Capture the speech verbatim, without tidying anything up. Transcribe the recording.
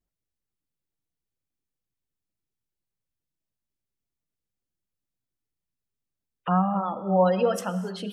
啊，我又尝试去